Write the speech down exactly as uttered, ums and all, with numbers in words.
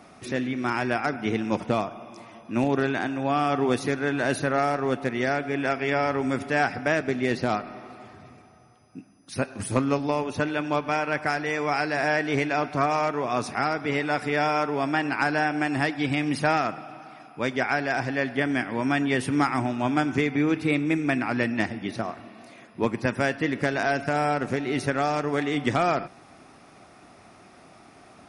سلم على عبده المختار، نور الأنوار وسر الأسرار وترياق الأغيار ومفتاح باب اليسار، صلى الله وسلم وبارك عليه وعلى آله الأطهار وأصحابه الأخيار ومن على منهجهم سار، واجعل أهل الجمع ومن يسمعهم ومن في بيوتهم ممن على النهج سار، واقتفى تلك الآثار في الإسرار والإجهار.